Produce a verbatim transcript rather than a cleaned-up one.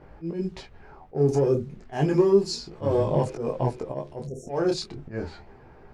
over animals uh, of the of the of the forest. Yes.